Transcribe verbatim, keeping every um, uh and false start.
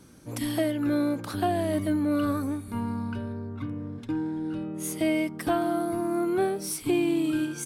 Tellement près de moi, c'est comme si